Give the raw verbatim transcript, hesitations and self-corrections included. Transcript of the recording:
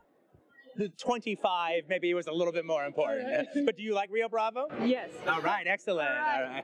twenty-five, maybe it was a little bit more important. But do you like Rio Bravo? Yes. All right, excellent. All right. All right.